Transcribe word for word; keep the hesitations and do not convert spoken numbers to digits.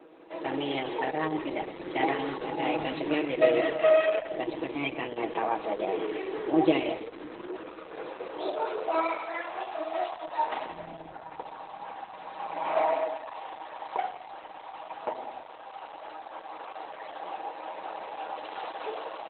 Kami yang sekarang tidak jarang ada ikan segar, jadi ikan segarnya ikan air tawar saja, mujair.